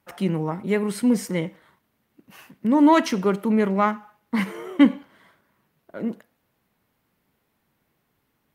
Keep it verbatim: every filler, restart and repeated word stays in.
откинула. Я говорю, в смысле? Ну, ночью, говорит, умерла.